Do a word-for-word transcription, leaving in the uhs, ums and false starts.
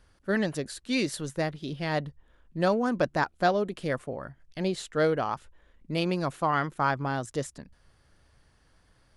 Vernon's excuse was that he had no one but that fellow to care for, and he strode off, naming a farm five miles distant.